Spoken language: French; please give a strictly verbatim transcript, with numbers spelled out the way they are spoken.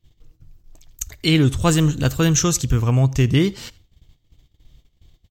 Et le troisième, la troisième chose qui peut vraiment t'aider,